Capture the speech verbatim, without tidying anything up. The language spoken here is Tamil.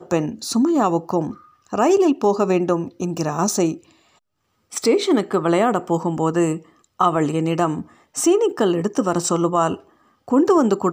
பெண் சுமையாவுக்கும் ரயிலில் போக வேண்டும் என்கிற ஆசை. ஸ்டேஷனுக்கு விளையாடப் போகும்போது அவள் என்னிடம் சீனிக்கல் எடுத்து வர சொல்லுவாள். கொண்டு வந்து கொடு